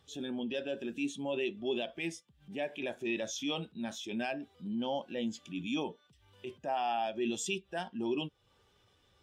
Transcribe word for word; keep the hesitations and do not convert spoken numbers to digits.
en el Mundial de Atletismo de Budapest, ya que la Federación Nacional no la inscribió. Esta velocista logró un